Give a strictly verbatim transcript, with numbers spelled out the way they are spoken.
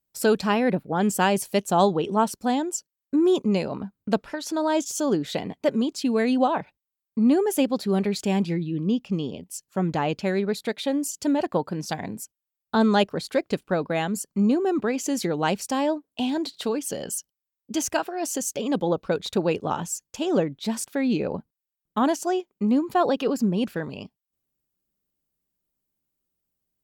So tired of one-size-fits-all weight loss plans? Meet Noom, the personalized solution that meets you where you are. Noom is able to understand your unique needs, from dietary restrictions to medical concerns. Unlike restrictive programs, Noom embraces your lifestyle and choices. Discover a sustainable approach to weight loss, tailored just for you. Honestly, Noom felt like it was made for me.